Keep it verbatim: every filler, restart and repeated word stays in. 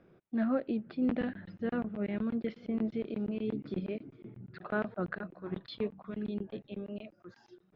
naho iby'inda zavuyemo njye sinzi imwe y'igihe twavaga ku rukiko n'indi imwe gusa